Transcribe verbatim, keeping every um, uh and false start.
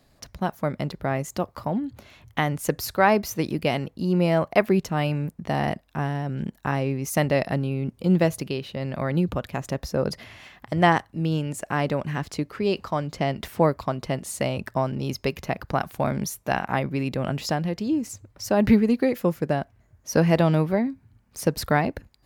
to platform enterprise dot com and subscribe so that you get an email every time that um, I send out a new investigation or a new podcast episode. And that means I don't have to create content for content's sake on these big tech platforms that I really don't understand how to use. So I'd be really grateful for that. So head on over, subscribe,